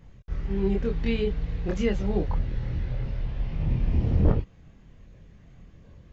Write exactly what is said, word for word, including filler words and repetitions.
Не тупи. Где звук?